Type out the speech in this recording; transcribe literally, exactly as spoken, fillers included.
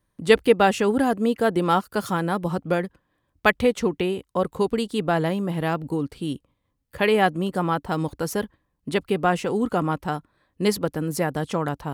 جبکہ باشعور آدمی کا دماغ کا خانہ بہت بڑ، پٹھے چھوٹے اور کھوپڑی کی بالائی محراب گول تھی کھڑے آدمی کا ماتھا مختصر جبکہ باشعور کا ماتھا نسبتاً زیادہ چوڑا تھا ۔